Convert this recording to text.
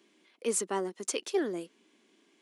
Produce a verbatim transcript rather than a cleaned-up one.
Isabella particularly.